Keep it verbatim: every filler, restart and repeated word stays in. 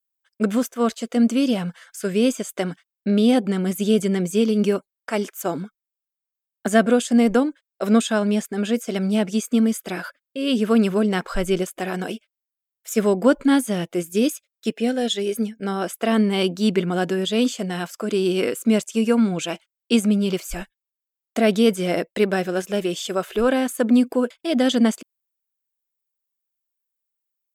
к двустворчатым дверям с увесистым, медным, изъеденным зеленью кольцом. Заброшенный дом внушал местным жителям необъяснимый страх, и его невольно обходили стороной. Всего год назад здесь кипела жизнь, но странная гибель молодой женщины, а вскоре и смерть ее мужа изменили все. Трагедия прибавила зловещего флёра особняку, и даже на